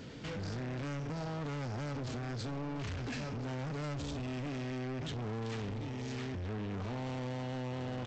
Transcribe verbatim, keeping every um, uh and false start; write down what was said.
زیر بار حرف زود نرفتی توی توی ها